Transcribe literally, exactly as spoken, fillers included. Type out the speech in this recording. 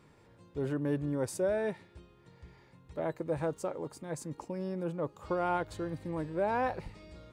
There's your Made in U S A. Back of the headset looks nice and clean. There's no cracks or anything like that.